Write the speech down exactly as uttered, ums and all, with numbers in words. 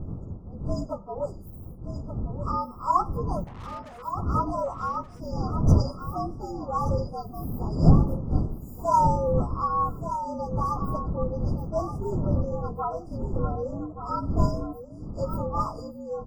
Be the voice. Be the voice. Um, often, um, other options take something rather than say it. So, um, saying that that's supporting it, especially when you're working through something, it's a lot easier